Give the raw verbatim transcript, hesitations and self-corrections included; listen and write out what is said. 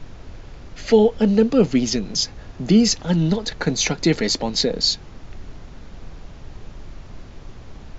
For a number of reasons, these are not constructive responses.